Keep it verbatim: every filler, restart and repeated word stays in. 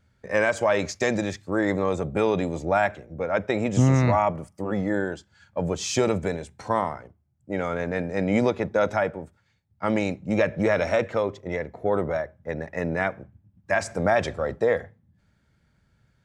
And that's why he extended his career, even though his ability was lacking. But I think he just mm. was robbed of three years of what should have been his prime. You know, and and, and you look at that type of, I mean, you got you had a head coach and you had a quarterback, and and that that's the magic right there.